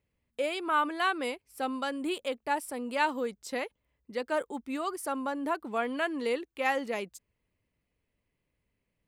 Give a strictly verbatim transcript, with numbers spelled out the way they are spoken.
एहि मामलामे सम्बन्धी एकटा संज्ञा होइत छै जकर उपयोग सम्बन्धक वर्णन लेल कयल जायत छै।